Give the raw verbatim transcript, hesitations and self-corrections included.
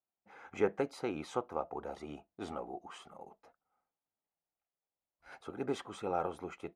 že teď se jí sotva podaří znovu usnout. Co kdyby zkusila rozluštit